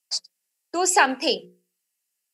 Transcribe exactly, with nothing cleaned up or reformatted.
do something.